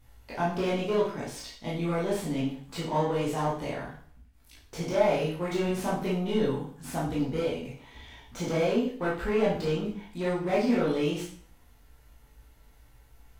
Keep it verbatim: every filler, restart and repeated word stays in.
I'm Danny Gilchrist, and you are listening to Always Out There. Today, we're doing something new, something big. Today, we're preempting your regularly